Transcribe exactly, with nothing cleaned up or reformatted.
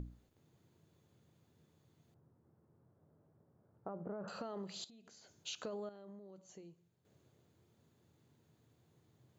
Абрахам Хикс. Шкала эмоций.